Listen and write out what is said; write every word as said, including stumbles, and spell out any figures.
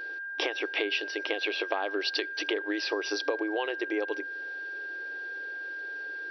cancer patients and cancer survivors to, to get resources, but we wanted to be able to